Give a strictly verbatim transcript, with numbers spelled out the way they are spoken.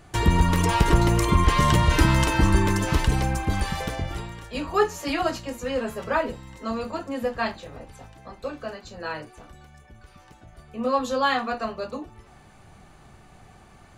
И хоть все елочки свои разобрали, Новый год не заканчивается, он только начинается. И мы вам желаем в этом году